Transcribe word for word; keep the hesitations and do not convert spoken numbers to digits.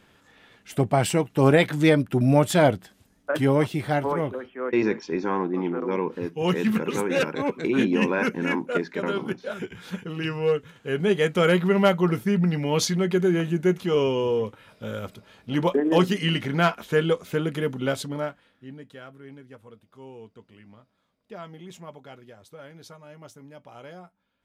στο Πασόκ το Requiem του Μότσαρτ και όχι hard rock. Teiseks ei saanud inimesed aru, et Edgar Savisaar ei ole enam Keskerakonnast. Λοιπόν, ε, ναι, γιατί το Requiem με ακολουθεί μνημόσυνο και τέτοιο, τέτοιο ε, αυτό. Λοιπόν, είναι... όχι, ειλικρινά, θέλω, θέλω κύριε Πουλά, σήμερα είναι και αύριο είναι διαφορετικό το κλίμα και να μιλήσουμε από καρδιάς. Τώρα είναι σαν να είμαστε μια παρέα